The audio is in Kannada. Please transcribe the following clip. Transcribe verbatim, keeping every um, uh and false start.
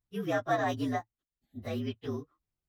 ಈ ವ್ಯಾಪಾರ ಆಗಿಲ್ಲ. ದಯವಿಟ್ಟು